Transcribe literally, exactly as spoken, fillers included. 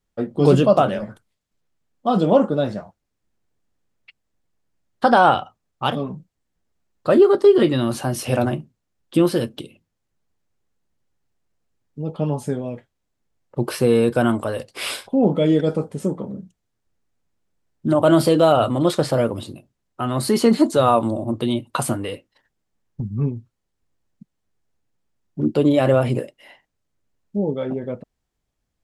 はい、ごじゅっパーセント だよ。ごじゅっパーセントだよ。あ、じゃあ悪くないじゃん。ただ、あれうん。外野型以外での算出減らない気のせいだっけ？その可能性はある。特性かなんかで。抗外野型ってそうかもね。の可能性が、まあ、もしかしたらあるかもしれない。あの、推薦のやつはもう本当に加算で、うん。本当にあれはひどい。抗外野型。